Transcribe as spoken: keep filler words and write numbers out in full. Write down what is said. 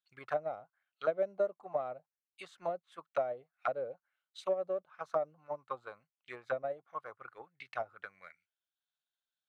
बिथाङा लेवेंदर कुमार, इस्मत चुगताई आरो सआदत हासान मंट'जों लिरजानाय फावथायफोरखौ दिथा होदोंमोन।